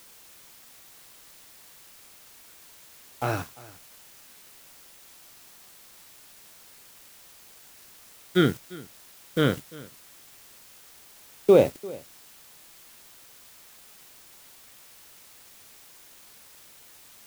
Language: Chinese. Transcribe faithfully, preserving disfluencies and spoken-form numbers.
啊，嗯嗯嗯嗯，对对，